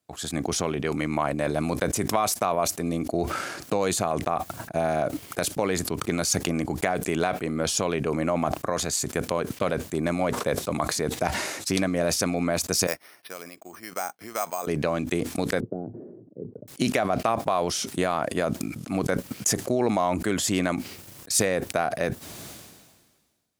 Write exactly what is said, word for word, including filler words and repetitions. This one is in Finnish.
onko se niin kuin Solidiumin maineelle, mutta sitten vastaavasti niin kuin toisaalta ää, tässä poliisitutkinnassakin niin kuin käytiin läpi myös Solidiumin omat prosessit ja to, todettiin ne moitteettomaksi, että siinä mielessä mun mielestä se, se oli niin kuin hyvä, hyvä validointi, mutta et, ikävä tapaus, ja, ja, mutta et se kulma on kyllä siinä se, että et,